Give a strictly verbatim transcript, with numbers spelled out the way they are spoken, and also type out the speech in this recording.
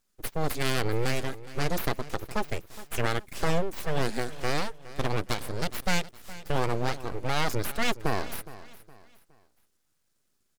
towards your arm and made, a, made herself a cup of coffee. She ran a comb through her hair, put on a bit of lipstick, put on a white little blouse and a straight paws.